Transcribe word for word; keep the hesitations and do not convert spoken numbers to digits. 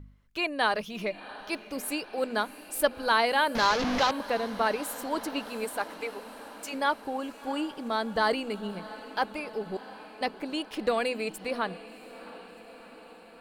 ਘਿਣ ਆ ਰਹੀ ਹੈ ਕੀ ਤੁਸੀਂ ਉਨ੍ਹਾਂ ਸਪਲਾਇਰਾਂ ਨਾਲ ਕੰਮ ਕਰਨ ਬਾਰੇ ਸੋਚ ਵੀ ਕਿਵੇਂ ਸਕਦੇ ਹੋ ਜਿੰਨਾਂ ਕੋਲ ਕੋਈ ਇਮਾਨਦਾਰੀ ਨਹੀਂ ਹੈ ਅਤੇ ਉਹ ਨਕਲੀ ਖਿਡੌਣੇ ਵੇਚਦੇ ਹਨ।